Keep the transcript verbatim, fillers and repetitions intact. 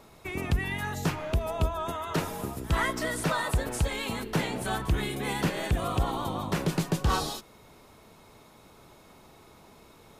I just wasn't seeing things or dreaming at all.